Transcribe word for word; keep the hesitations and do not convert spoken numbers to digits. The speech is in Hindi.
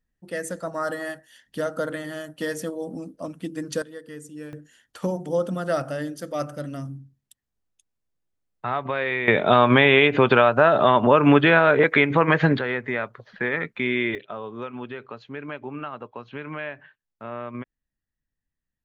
कैसे कमा रहे हैं, क्या कर रहे हैं, कैसे वो उन, उनकी दिनचर्या कैसी है। तो बहुत मजा आता है इनसे बात करना। हाँ भाई, अ, मैं यही सोच रहा था। अ, और मुझे अ, एक इन्फॉर्मेशन चाहिए थी आपसे कि अगर मुझे कश्मीर में घूमना हो तो कश्मीर में अ,